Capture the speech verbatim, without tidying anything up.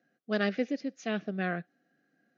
When I visited South America,